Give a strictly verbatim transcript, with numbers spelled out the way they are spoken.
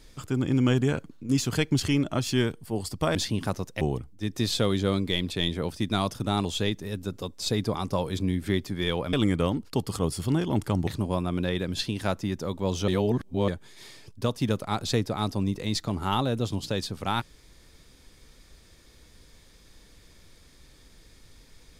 In, in de media. Niet zo gek misschien als je volgens de pijp... Misschien gaat dat echt horen. Dit is sowieso een gamechanger. Of hij het nou had gedaan of zetel, dat, dat zetelaantal is nu virtueel. En Stellingen dan tot de grootste van Nederland kan echt nog wel naar beneden. En misschien gaat hij het ook wel zo worden dat hij dat zetelaantal niet eens kan halen. Dat is nog steeds een vraag.